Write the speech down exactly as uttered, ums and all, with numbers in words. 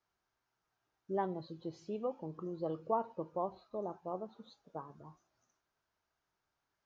L'anno successivo concluse al quarto posto la prova su strada.